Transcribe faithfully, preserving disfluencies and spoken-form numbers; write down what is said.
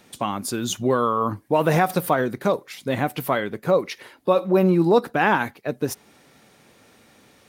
responses were, well, they have to fire the coach. They have to fire the coach. But when you look back at the